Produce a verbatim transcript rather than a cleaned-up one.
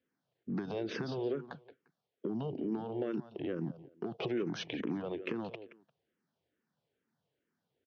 bedensel olarak onu normal, yani oturuyormuş gibi, uyanıkken oturuyor.